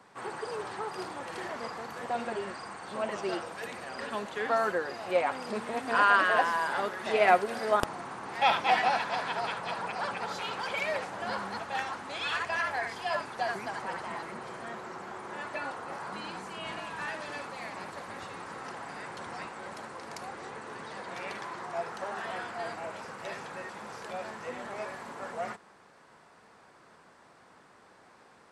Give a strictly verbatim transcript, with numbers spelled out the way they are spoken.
How can you tell from the picture that somebody, one of the counters? Birders, yeah. Ah, okay. Yeah, we rely. She cares nothing about me. I got her. She always does stuff like that. Do you see any? I went over there and I took her shoes off. Now, the first one I suggested that you discuss dinner with, right?